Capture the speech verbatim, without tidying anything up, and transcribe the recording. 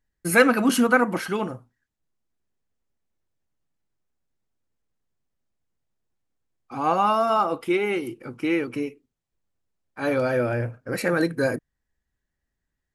ازاي ما جابوش يدرب برشلونه؟ اه، اوكي اوكي اوكي. ايوه ايوه ايوه يا باشا، عيب عليك ده.